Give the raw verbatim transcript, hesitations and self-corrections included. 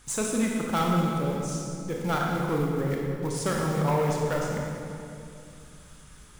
Necessity for common goods, if not equally great, was certainly always present.